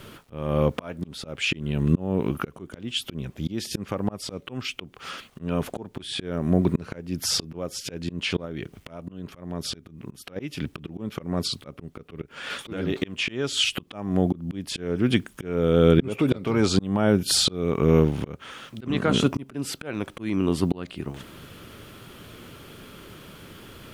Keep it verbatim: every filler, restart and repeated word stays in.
по одним сообщениям, но какое количество нет. Есть информация о том, что в корпусе могут находиться двадцать один человек. По одной информации это строители, по другой информации о том, которые дали эм че эс, что там могут быть люди, ребята, ну, которые занимаются в... Да мне кажется, это не принципиально, кто именно заблокирован.